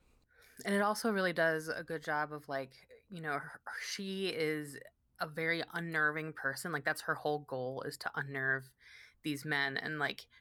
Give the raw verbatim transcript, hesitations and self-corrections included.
And it also really does a good job of, like, you know, her she is a very unnerving person, like, that's her whole goal is to unnerve these men, and, like